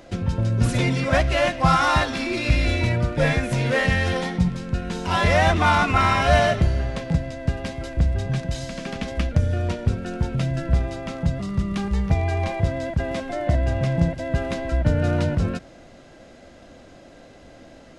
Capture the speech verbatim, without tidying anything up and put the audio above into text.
Usiniweke kwa hali mpenzi we, aye mama we.